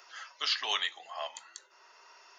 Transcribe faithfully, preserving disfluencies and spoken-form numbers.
Beschleunigung haben.